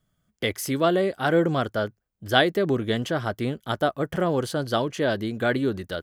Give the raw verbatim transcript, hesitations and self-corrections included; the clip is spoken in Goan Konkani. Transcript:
टॅक्सीवालेय आरड मारतात, जायत्या भुरग्यांच्या हातीन आतां अठरा वर्सां जावचे आदीं गाडयो दितात.